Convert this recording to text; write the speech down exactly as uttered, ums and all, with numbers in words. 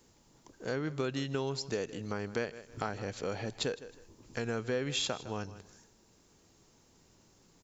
Everybody knows that in my bag I have a hatchet, and a very sharp one.